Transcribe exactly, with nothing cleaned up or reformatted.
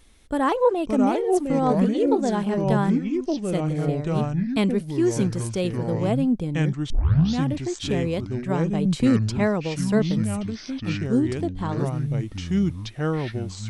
But I will make but amends for all the evil that I have done, said the fairy, done, and refusing to stay for the wedding dinner, mounted her chariot drawn by two terrible serpents and flew to the palace.